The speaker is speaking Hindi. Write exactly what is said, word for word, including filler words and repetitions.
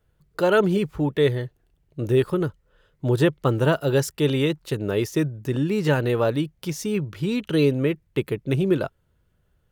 करम ही फूटे हैं, देखो न, मुझे पंद्रह अगस्त के लिए चेन्नई से दिल्ली जाने वाली किसी भी ट्रेन में टिकट नहीं मिला।